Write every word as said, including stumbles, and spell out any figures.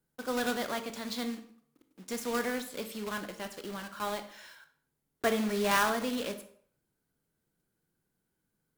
look a little bit like attention disorders, if you want, if that's what you want to call it. But in reality, it's